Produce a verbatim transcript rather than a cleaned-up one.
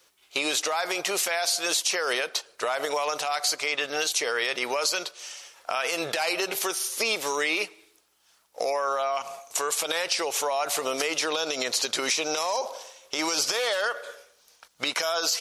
He was driving too fast in his chariot, driving while intoxicated in his chariot. He wasn't uh, indicted for thievery or uh, for financial fraud from a major lending institution. No, he was there because